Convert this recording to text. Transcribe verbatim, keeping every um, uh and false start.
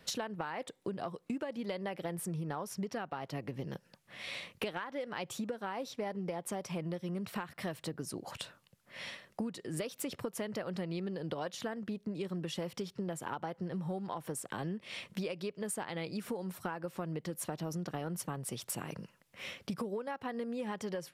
deutschlandweit und auch über die Ländergrenzen hinaus Mitarbeiter gewinnen. Gerade im I T-Bereich werden derzeit händeringend Fachkräfte gesucht. Gut sechzig Prozent der Unternehmen in Deutschland bieten ihren Beschäftigten das Arbeiten im Homeoffice an, wie Ergebnisse einer I F O-Umfrage von Mitte zweitausenddreiundzwanzig zeigen. Die Corona-Pandemie hatte das